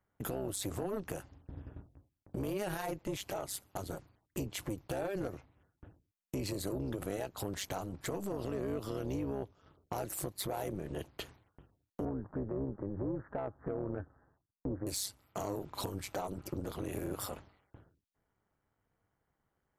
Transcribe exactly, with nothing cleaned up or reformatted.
grosse Folgen. Die Mehrheit ist das. Also in Spitälern ist es ungefähr konstant, schon auf ein höherem Niveau als vor zwei Monaten. Und bei den Intensivstationen ist es auch konstant und ein bisschen höher.